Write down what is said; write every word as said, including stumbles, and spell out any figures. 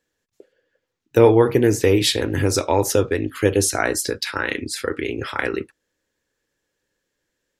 The organization has also been criticized at times for being highly